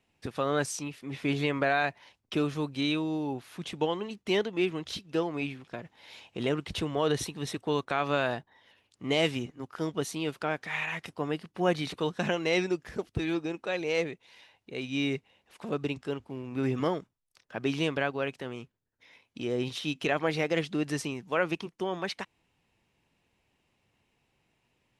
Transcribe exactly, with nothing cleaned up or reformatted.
Tô falando assim, me fez lembrar que eu joguei o futebol no Nintendo mesmo, antigão mesmo, cara. Eu lembro que tinha um modo assim que você colocava neve no campo assim, eu ficava, caraca, como é que pode? Eles colocaram neve no campo, tô jogando com a neve. E aí eu ficava brincando com o meu irmão, acabei de lembrar agora aqui também. E aí a gente criava umas regras doidas assim, bora ver quem toma mais